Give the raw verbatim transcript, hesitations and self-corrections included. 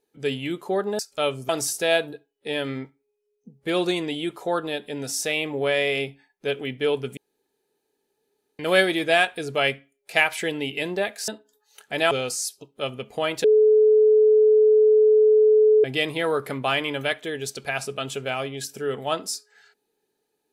the u coordinates of instead am building the u coordinate in the same way that we build the v. And the way we do that is by capturing the index. I now the of the point. Again, here we're combining a vector just to pass a bunch of values through at once.